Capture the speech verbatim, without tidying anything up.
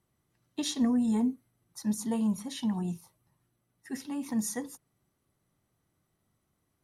Icenwiyen ttmeslayen tacinwat. Tutlayt-nsent